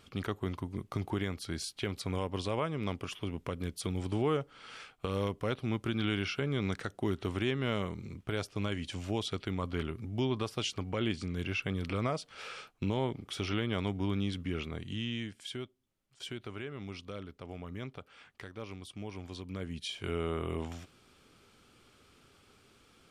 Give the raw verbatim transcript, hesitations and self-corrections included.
никакой конкуренции с тем ценообразованием, нам пришлось бы поднять цену вдвое, поэтому мы приняли решение на какое-то время приостановить ввоз этой модели. Было достаточно болезненное решение для нас, но, к сожалению, оно было неизбежно. И все это Все это время мы ждали того момента, когда же мы сможем возобновить